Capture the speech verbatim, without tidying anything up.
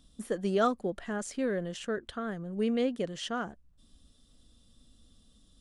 that the elk will pass here in a short time and we may get a shot.